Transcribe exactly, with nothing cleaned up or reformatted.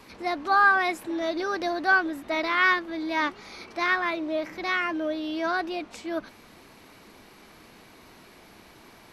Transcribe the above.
За bolesne ljude u dom zdravlja, dala im je hranu i odjeću.